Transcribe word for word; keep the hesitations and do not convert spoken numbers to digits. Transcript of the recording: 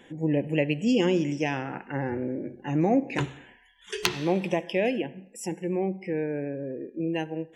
vous l'avez dit, hein, il y a un, un manque, un manque d'accueil, simplement que nous n'avons